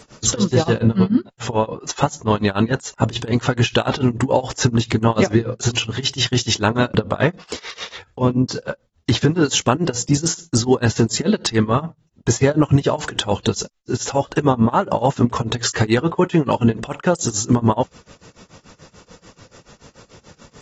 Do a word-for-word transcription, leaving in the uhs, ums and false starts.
So Stimmt, ich ja. erinnere, mhm. vor fast neun Jahren jetzt habe ich bei Engfa gestartet und du auch ziemlich genau. Also ja. wir sind schon richtig, richtig lange dabei. Und ich finde es spannend, dass dieses so essentielle Thema bisher noch nicht aufgetaucht ist. Es taucht immer mal auf im Kontext Karrierecoaching und auch in den Podcasts. Es ist immer mal auf.